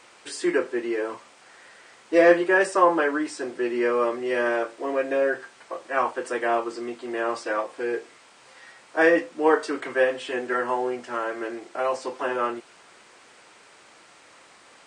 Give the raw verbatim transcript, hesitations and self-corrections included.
Suit up video. Yeah, if you guys saw my recent video, um, yeah, one of my other outfits I got was a Mickey Mouse outfit. I wore it to a convention during Halloween time, and I also plan on